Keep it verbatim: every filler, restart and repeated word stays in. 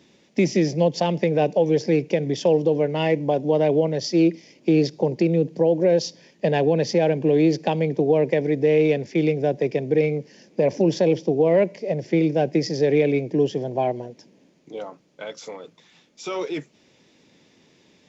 This is not something that obviously can be solved overnight, but what I want to see is continued progress, and I want to see our employees coming to work every day and feeling that they can bring their full selves to work and feel that this is a really inclusive environment. Yeah, excellent. So if